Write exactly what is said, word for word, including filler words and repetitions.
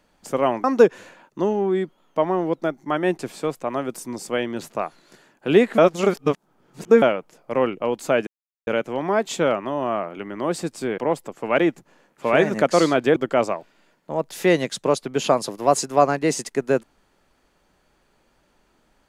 раунды. Ну и, по-моему, вот на этом моменте все становится на свои места. Liquid вступают роль аутсайдера этого матча, ну а Luminosity просто фаворит. Фаворит, Феникс. Который на деле доказал. Ну вот Феникс просто без шансов. двадцать два на десять КД.